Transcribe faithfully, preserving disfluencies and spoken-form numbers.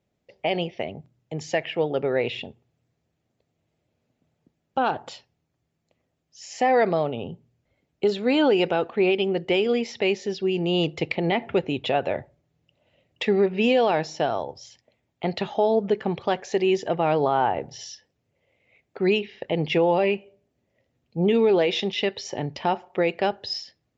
anything in sexual liberation. But ceremony is really about creating the daily spaces we need to connect with each other, to reveal ourselves, and to hold the complexities of our lives. Grief and joy, new relationships and tough breakups,